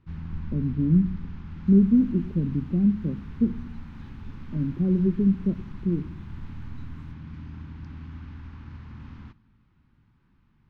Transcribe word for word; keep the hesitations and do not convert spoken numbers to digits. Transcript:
And maybe it can be done for books and television sets too.